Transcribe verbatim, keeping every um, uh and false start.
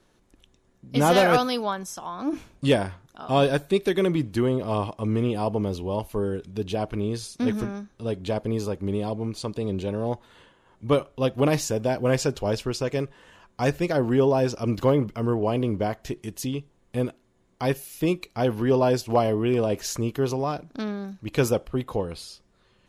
Is now there only I, one song? Yeah. Oh. Uh, I think they're going to be doing a, a mini album as well for the Japanese, like mm-hmm. for like Japanese like mini album, something in general. But like when I said that, when I said Twice for a second, I think I realized I'm going, I'm rewinding back to ITZY, and I think I realized why I really like Sneakers a lot mm. because that pre-chorus.